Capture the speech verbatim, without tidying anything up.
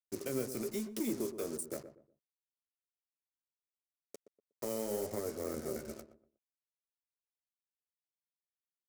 だからその一気に取ったんですか。ああ、はいはいはいはい。